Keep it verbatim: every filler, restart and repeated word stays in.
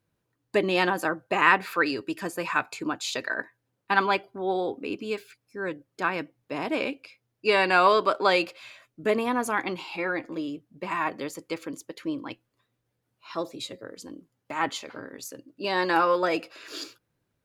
bananas are bad for you because they have too much sugar. And I'm like, well, maybe if you're a diabetic, you know, but like bananas aren't inherently bad. There's a difference between like healthy sugars and bad sugars and, you know, like